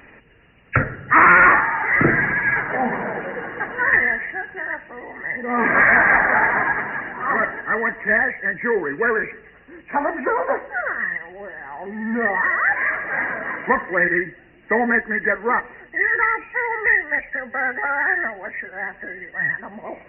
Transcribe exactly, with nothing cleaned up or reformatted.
Shut that up for a minute. I want cash and jewelry. Where is it? Tell him, Zilda. Well, no. Look, lady, don't make me get rough. You don't fool me, Mister Burger. I know what you're after, you animal.